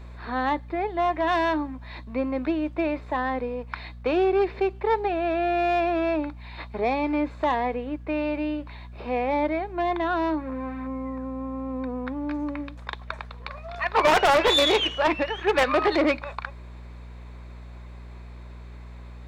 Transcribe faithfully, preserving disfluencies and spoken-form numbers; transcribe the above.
हाथ लगाऊं दिन बीते सारे तेरी फिक्र में, रहने सारी तेरी खैर मनाऊं। I forgot all the lyrics. I don't remember the lyrics.